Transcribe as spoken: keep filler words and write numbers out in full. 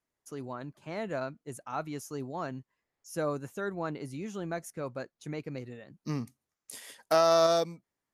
one. Canada is obviously one. So the third one is usually Mexico, but Jamaica made it in. Mm. Um,